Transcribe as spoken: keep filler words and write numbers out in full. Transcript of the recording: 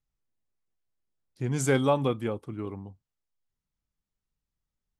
Yeni Zelanda diye hatırlıyorum bu.